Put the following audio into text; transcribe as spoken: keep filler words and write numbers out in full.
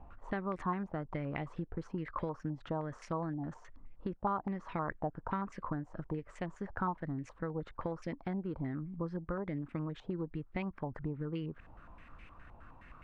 Several times that day, as he perceived Coulson's jealous sullenness, he thought in his heart that the consequence of the excessive confidence for which Coulson envied him was a burden from which he would be thankful to be relieved.